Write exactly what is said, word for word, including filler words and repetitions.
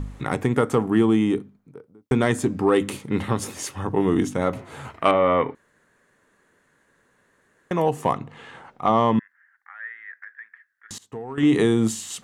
And I think that's a really a nice break in terms of these Marvel movies to have. Uh, and all fun. Um, I, I think the story is